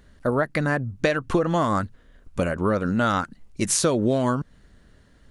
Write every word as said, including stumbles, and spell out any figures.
I reckon I'd better put 'em on, but I'd rather not. It's so warm.